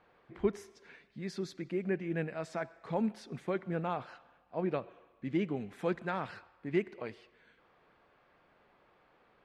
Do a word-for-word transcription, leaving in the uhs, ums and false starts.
Putzt, Jesus begegnet ihnen, er sagt, kommt und folgt mir nach. Auch wieder Bewegung, folgt nach, bewegt euch.